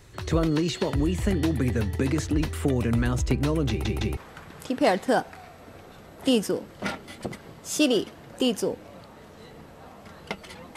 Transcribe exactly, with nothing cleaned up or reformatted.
to unleash what we think will be the biggest leap forward in mouse technology. T 佩尔特 D 组，西里 D 组。